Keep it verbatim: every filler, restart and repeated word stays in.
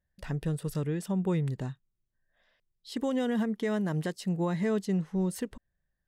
단편소설을 선보입니다. 십오 년을 함께한 남자친구와 헤어진 후 슬퍼